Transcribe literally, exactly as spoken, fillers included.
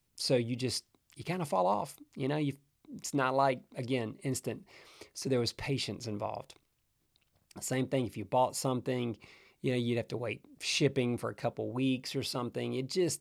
So you just, you kind of fall off, you know, you, it's not like, again, instant. So there was patience involved. Same thing, if you bought something, you know, you'd have to wait shipping for a couple weeks or something. It just,